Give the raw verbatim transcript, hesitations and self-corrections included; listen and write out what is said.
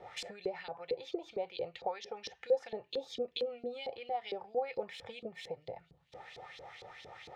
Gefühle habe oder ich nicht mehr die Enttäuschung spüre, sondern ich in mir innere Ruhe und Frieden finde.